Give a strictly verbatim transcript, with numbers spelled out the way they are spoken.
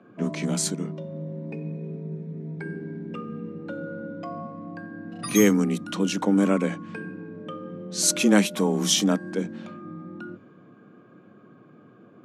る気がする。ゲームに閉じ込められ、好きな人を失って